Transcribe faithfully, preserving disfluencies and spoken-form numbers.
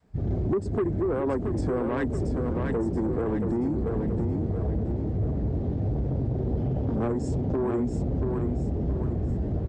Looks pretty good. I like the tail lights, tail lights, everything L E D, L E D. Nice, sporty, sporty.